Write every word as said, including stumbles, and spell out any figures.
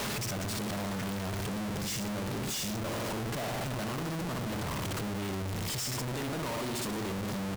che sta questo undici dodici con te da non quindi che si contenta noi sto vedendo